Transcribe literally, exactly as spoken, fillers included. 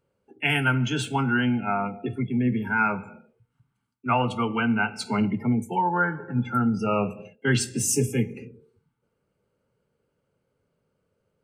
And I'm just wondering uh, if we can maybe have knowledge about when that's going to be coming forward in terms of very specific